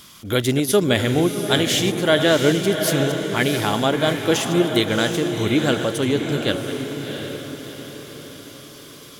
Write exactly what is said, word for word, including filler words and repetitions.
गझनीचो महमूद आनी शीख राजा रणजीत सिंह हांणी ह्या मार्गान काश्मीर देगणाचेर भरी घालपाचो यत्न केलो.